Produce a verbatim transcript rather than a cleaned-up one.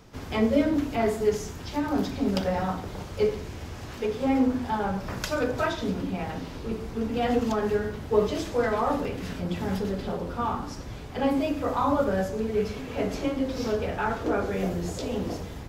And then as this challenge came about, it became um, sort of a question we had. We, we began to wonder, well, just where are we in terms of the total cost? And I think for all of us, we had tended to look at our program as seams.